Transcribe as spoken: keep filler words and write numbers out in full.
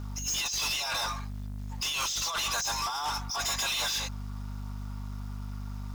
i estudiàrem Dioscòrides en mà el que calia fer.